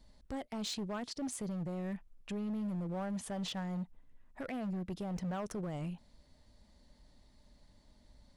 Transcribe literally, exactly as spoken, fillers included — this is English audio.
But as she watched him sitting there, dreaming in the warm sunshine, her anger began to melt away.